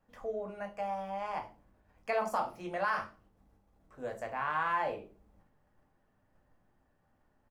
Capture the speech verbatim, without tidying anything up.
ทุนนะแกแกลองสอบทีไหมล่ะเผื่อจะได้